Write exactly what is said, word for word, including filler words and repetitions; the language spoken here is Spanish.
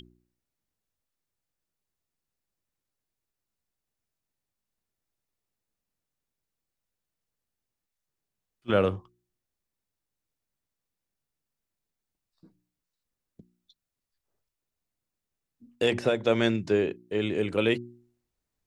Claro. Exactamente. El, el colegio